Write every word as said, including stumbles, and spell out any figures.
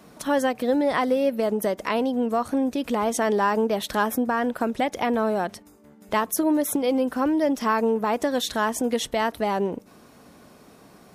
Häuser-Grimmel-Allee werden seit einigen Wochen die Gleisanlagen der Straßenbahn komplett erneuert. Dazu müssen in den kommenden Tagen weitere Straßen gesperrt werden.